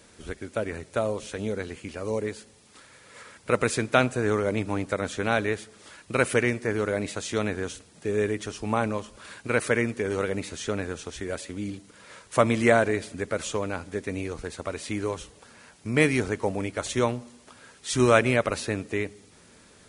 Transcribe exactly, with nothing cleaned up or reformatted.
secretarias de Estado, señores legisladores, representantes de organismos internacionales, referentes de organizaciones de, de derechos humanos, referentes de organizaciones de sociedad civil, familiares de personas detenidos, desaparecidos, medios de comunicación, ciudadanía presente,